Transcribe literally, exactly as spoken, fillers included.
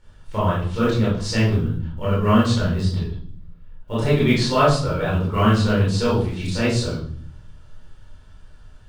Fine, floating up the Sangerman on a grindstone, isn't it? I'll take a big slice, though, out of the grindstone itself, if you say so.